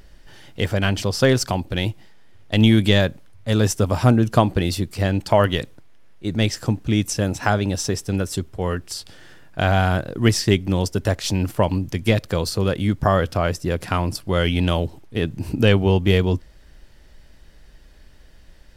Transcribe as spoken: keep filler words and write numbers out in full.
a financial sales company and you get a list of one hundred companies you can target, it makes complete sense having a system that supports uh, risk signals detection from the get-go, so that you prioritize the accounts where you know it, they will be able